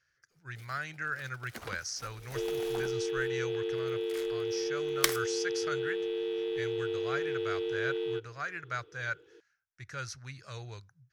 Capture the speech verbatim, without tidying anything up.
reminder and a request. So North Fulton Business Radio, we're coming up on show number six hundred, and we're delighted about that. We're delighted about that because we owe a